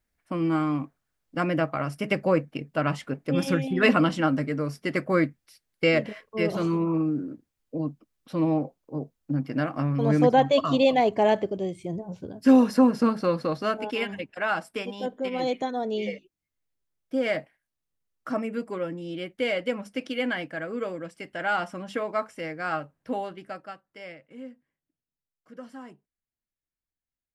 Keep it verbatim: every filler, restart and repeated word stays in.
そんなんダメだから捨ててこいって言ったらしくって、まあ、それひどいえ話なんだけど、捨ててこいって言っひて、で、そどい。の、お、その、お、なんていうんだろう、あその、のお嫁さ育てきんは、れないからってことですよね、おそらく。そうそうそうそうそう、育てきれなああ、いから捨てせっに行ってっかく生まれたのて、に。で、紙袋に入れて、でも捨てきれないからうろうろしてたら、その小学生が通りかかって、え、くださいって